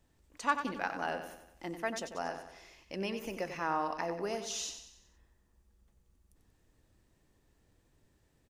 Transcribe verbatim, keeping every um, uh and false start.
talking about love and friendship love, it made me think of how I wish